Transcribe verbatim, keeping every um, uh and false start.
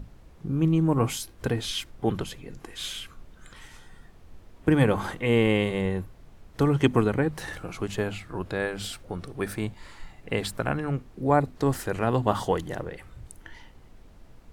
mínimo los tres puntos siguientes. Primero, eh, todos los equipos de red, los switches, routers, puntos wifi, estarán en un cuarto cerrado bajo llave.